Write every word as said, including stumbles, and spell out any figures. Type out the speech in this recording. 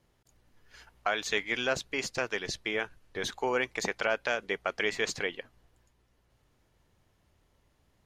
Al seguir las pistas del espía, descubren que se trata de Patricio Estrella.